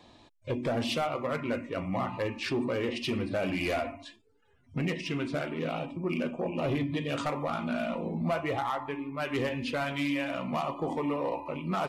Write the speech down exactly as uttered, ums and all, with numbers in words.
انت هسه اقعد لك يم واحد شوفه يحكي مثاليات، من يحكي مثاليات يقول لك والله الدنيا خربانه وما بها عدل، ما بها انسانيه، ما اكو خلق، الناس